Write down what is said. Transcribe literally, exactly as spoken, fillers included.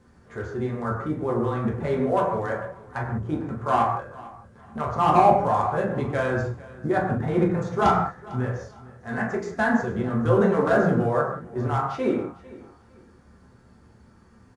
electricity, and where people are willing to pay more for it, I can keep the profit. Now, it's not all profit because you have to pay to construct this, and that's expensive. You know, building a reservoir is not cheap.